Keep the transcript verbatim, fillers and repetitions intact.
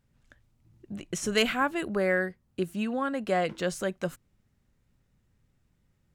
So they have it where if you want to get just like the